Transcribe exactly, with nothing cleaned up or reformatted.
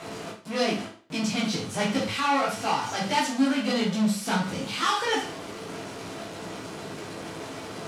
really intentions, like the power of thought. Like that's really going to do something. How could a